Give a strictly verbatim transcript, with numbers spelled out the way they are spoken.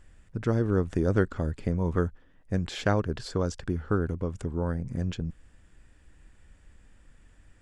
The driver of the other car came over and shouted so as to be heard above the roaring engine.